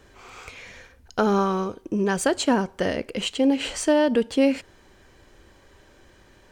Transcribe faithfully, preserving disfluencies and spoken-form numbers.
Na začátek, ještě než se do těch